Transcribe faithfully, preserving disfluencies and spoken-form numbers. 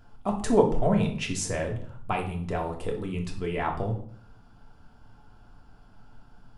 "Up to a point," she said, biting delicately into the apple.